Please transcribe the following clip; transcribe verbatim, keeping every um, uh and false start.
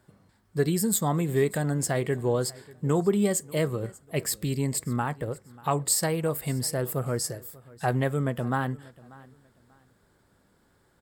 The reason Swami Vivekananda cited was nobody has ever experienced matter outside of himself or herself. I've never met a man